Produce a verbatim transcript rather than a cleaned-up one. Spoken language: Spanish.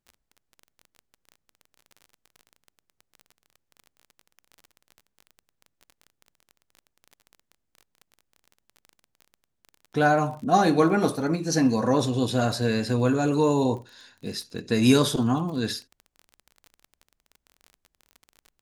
Claro, no, y vuelven los trámites engorrosos, o sea, se, se vuelve algo, este, tedioso, ¿no? Es-